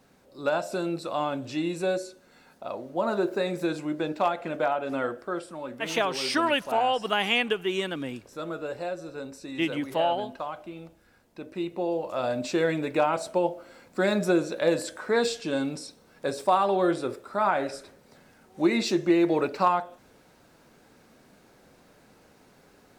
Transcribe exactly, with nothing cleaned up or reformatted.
lessons on Jesus. Uh, one of the things as we've been talking about in our personal evangelism I shall surely class, fall by the hand of the enemy. Some of the hesitancies Did that you we fall? have in talking to people uh, and sharing the gospel. Friends, as, as Christians, as followers of Christ, we should be able to talk